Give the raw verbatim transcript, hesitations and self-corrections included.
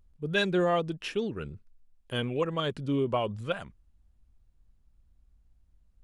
But then there are the children, and what am I to do about them?